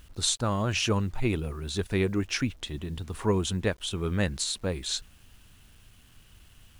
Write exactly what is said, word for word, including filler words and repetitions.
The stars shone paler, as if they had retreated into the frozen depths of immense space.